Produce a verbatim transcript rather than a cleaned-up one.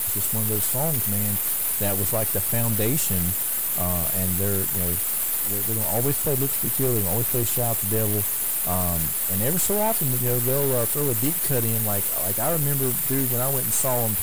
Just one of those songs, man, that was like the foundation. Uh, and they're, you know, they're, they're gonna always play "Looks to Kill." They're gonna always play "Shout the Devil." Um, and every so often, you know, they'll uh, throw a deep cut in. Like, like I remember, dude, when I went and saw them